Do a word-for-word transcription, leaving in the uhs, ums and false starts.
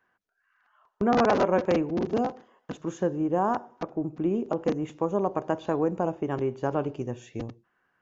Una vegada recaiguda, es procedirà a complir el que disposa l'apartat següent per a finalitzar la liquidació.